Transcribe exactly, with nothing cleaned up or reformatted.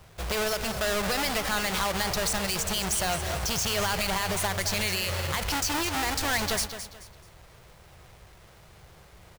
They were looking for women to come and help mentor some of these teams, so T T allowed me to have this opportunity. I've continued mentoring just... just, just